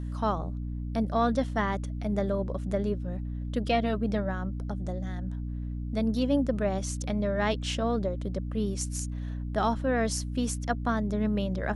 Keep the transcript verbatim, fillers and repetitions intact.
caul, and all the fat and the lobe of the liver, together with the rump of the lamb. Then giving the breast and the right shoulder to the priests, the offerers feast upon the remainder of